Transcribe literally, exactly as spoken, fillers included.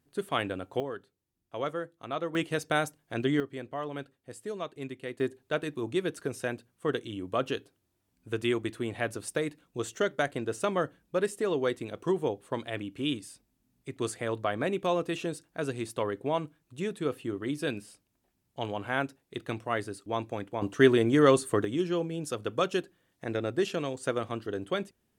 to find an accord. However, another week has passed and the European Parliament has still not indicated that it will give its consent for the E U budget. The deal between heads of state was struck back in the summer but is still awaiting approval from M E Ps. It was hailed by many politicians as a historic one due to a few reasons. On one hand, it comprises one point one trillion euros for the usual means of the budget and an additional seven hundred twenty